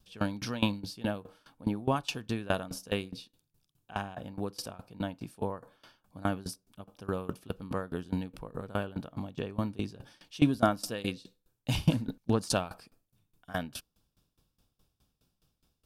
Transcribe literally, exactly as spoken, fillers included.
during Dreams. You know, when you watch her do that on stage uh, in Woodstock in ninety-four, when I was up the road flipping burgers in Newport, Rhode Island on my J one visa, she was on stage in Woodstock and